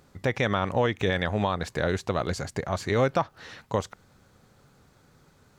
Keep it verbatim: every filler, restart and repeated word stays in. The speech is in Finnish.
tekemään oikein ja humaanisti ja ystävällisesti asioita, koska